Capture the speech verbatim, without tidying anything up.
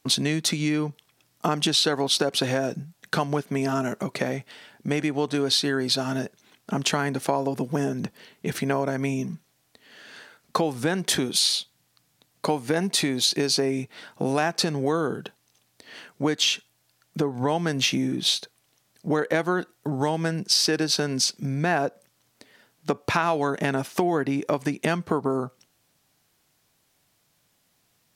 It's new to you. I'm just several steps ahead. Come with me on it, okay? Maybe we'll do a series on it. I'm trying to follow the wind, if you know what I mean. Coventus. Coventus is a Latin word which the Romans used. Wherever Roman citizens met, the power and authority of the emperor